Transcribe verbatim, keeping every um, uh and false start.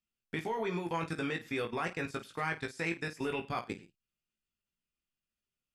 Before we move on to the midfield, like and subscribe to save this little puppy.